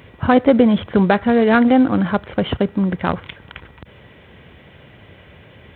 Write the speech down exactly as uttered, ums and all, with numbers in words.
Heute bin ich zum Bäcker gegangen und habe zwei Schrippen gekauft.